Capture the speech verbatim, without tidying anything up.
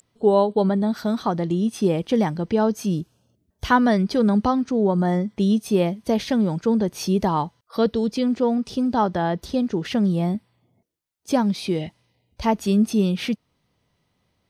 如果我们能很好地理解这两个标记，它们就能帮助我们理解在圣咏中的祈祷和读经中听到的天主圣言。降雪，它仅仅是